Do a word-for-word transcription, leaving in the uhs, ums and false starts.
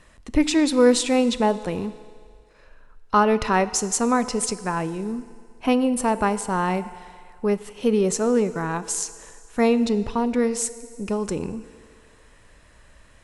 The pictures were a strange medley. Autotypes of some artistic value, hanging side by side with hideous oleographs framed in ponderous gilding.